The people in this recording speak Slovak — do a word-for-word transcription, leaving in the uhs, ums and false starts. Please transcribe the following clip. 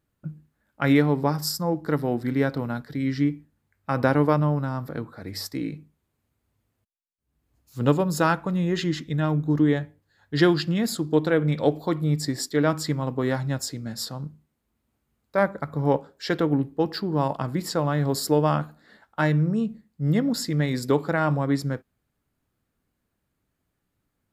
a jeho vlastnou krvou vyliatou na kríži a darovanou nám v Eucharistii. V Novom zákone Ježiš inauguruje, že už nie sú potrební obchodníci s telacím alebo jahňacím mesom. Tak, ako ho všetok ľud počúval a visel na jeho slovách, aj my nemusíme ísť do chrámu, aby sme